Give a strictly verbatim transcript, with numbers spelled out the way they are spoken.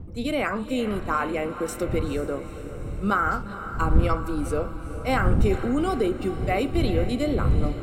dire anche in Italia in questo periodo, ma, a mio avviso, è anche uno dei più bei periodi dell'anno.